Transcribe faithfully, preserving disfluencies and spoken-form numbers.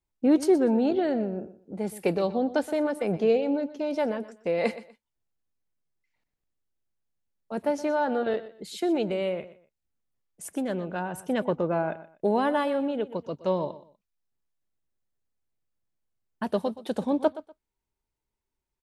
YouTube 見るんですけど、ほんとすいません、ゲーム系じゃなくて、私はあの、趣味で好きなのが好きなことが、お笑いを見ることと、あとほちょっとほんと